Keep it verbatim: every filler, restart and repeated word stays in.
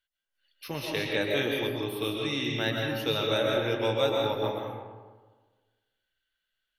چون شرکت‌های خودروسازی مجبور شدن برای رقابت با هم